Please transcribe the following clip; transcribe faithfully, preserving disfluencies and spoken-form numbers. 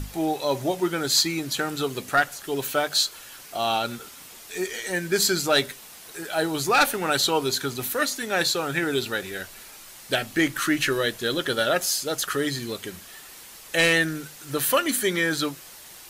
of what we're going to see in terms of the practical effects. Uh, and this is like, I was laughing when I saw this because the first thing I saw, and here it is right here, that big creature right there. Look at that. That's that's crazy looking. And the funny thing is,